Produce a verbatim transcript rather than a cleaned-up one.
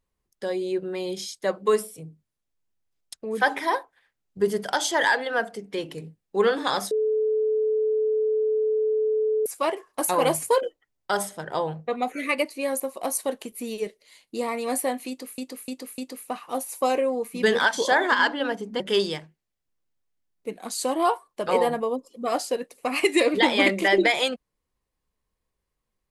طيب ماشي، طب بصي. قولي. فاكهة بتتقشر قبل ما بتتاكل ولونها اصفر. اصفر اصفر اه. اصفر. اصفر اه. طب ما في حاجات فيها صف اصفر كتير. يعني مثلا في تفي تفي تفي تفاح اصفر وفي بنقشرها قبل ما برتقال. تتاكل. بنقشرها؟ طب ايه ده، انا اه. ببص- بقشر التفاحة دي قبل لا ما يعني ده اكل. ده انت.